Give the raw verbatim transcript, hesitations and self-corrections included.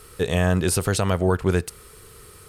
and it's the first time I've worked with a